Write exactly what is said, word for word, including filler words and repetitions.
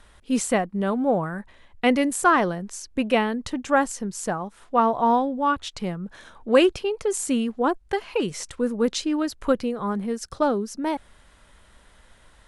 He said no more, and in silence began to dress himself, while all watched him, waiting to see what the haste with which he was putting on his clothes meant.